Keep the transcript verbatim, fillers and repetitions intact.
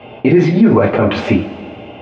It is you I come to see.